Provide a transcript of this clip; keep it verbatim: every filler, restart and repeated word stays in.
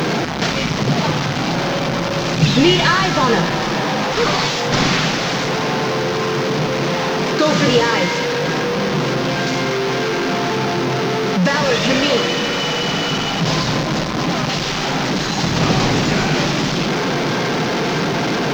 Need eyes on him. Go for the eyes. Valor to me.